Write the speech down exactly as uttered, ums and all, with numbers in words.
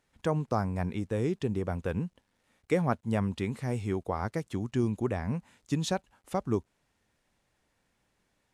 trong toàn ngành y tế trên địa bàn tỉnh. Kế hoạch nhằm triển khai hiệu quả các chủ trương của Đảng, chính sách, pháp luật